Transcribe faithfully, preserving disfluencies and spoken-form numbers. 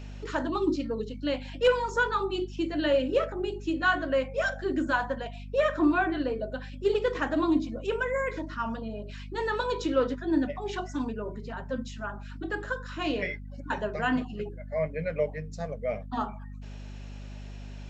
खदमंग चिलो चिकले इवंग सन मी थीदले या क मी थीदादले या क गजादले या ख मर्दले लग इलिक थदमंग चिलो इमर थ थामने न नमंग चिलो जख न पंग शप संमिलो ग जा अतर छरान मत ख खाय अदर रन इलिक अकाउंट ने लॉगिन सा लगा हां